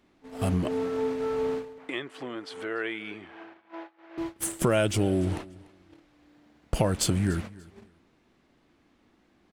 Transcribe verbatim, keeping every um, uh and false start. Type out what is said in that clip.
I'm influence very fragile parts of your